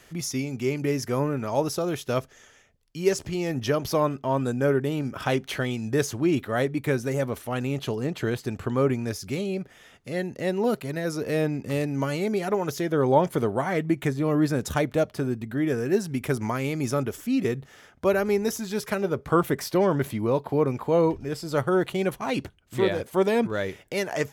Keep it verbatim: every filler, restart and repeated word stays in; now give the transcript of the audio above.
B C and game days going and all this other stuff. E S P N jumps on, on the Notre Dame hype train this week, right? Because they have a financial interest in promoting this game. And, and look, and as, and, and Miami, I don't want to say they're along for the ride because the only reason it's hyped up to the degree that it is because Miami's undefeated. But I mean, this is just kind of the perfect storm, if you will, quote unquote. This is a hurricane of hype for, yeah, the, for them. Right. And if,